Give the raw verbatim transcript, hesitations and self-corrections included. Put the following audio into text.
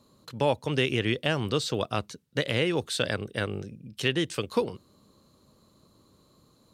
Bakom det är det ju ändå så att det är ju också en, en kreditfunktion.